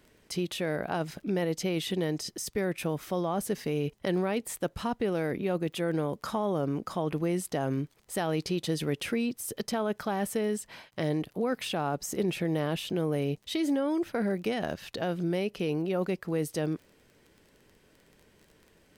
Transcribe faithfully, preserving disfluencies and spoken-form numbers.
teacher of meditation and spiritual philosophy, and writes the popular yoga journal column called Wisdom. Sally teaches retreats, teleclasses, and workshops internationally. She's known for her gift of making yogic wisdom